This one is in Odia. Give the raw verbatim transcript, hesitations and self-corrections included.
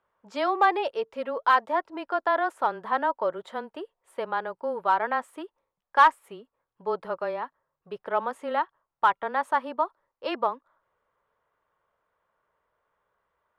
ଯେଉଁମାନେ ଏଥିରୁ ଆଧ୍ୟାତ୍ମିକତାର ସନ୍ଧାନ କରୁଛନ୍ତି ସେମାନଙ୍କୁ ବାରଣାସୀ, କାଶୀ, ବୋଧଗୟା, ବିକ୍ରମଶିଳା, ପାଟନା ସାହିବ ଏବଂ